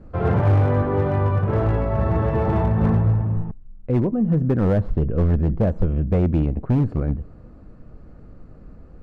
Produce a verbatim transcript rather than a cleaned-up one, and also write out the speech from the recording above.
A woman has been arrested over the death of a baby in Queensland.